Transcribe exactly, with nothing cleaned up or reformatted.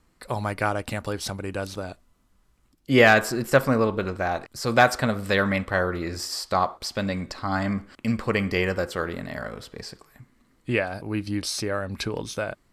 oh my God, I can't believe somebody does that. Yeah, it's it's definitely a little bit of that. So that's kind of their main priority, is stop spending time inputting data that's already in Arrows, basically. Yeah, we've used C R M tools that